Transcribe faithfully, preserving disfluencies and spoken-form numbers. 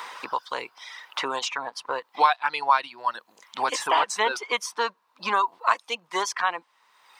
people play two instruments. But why? I mean, why do you want it? What's it's the? What's vent- the? It's the. You know, I think this kind of